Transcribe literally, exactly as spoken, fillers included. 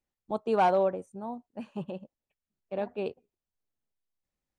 motivadores, ¿no? Creo que